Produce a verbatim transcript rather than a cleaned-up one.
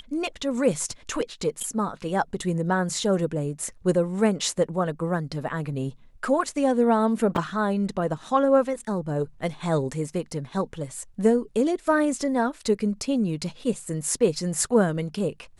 nipped a wrist, twitched it smartly up between the man's shoulder blades with a wrench that won a grunt of agony, caught the other arm from behind by the hollow of its elbow and held his victim helpless, though ill-advised enough to continue to hiss and spit and squirm and kick.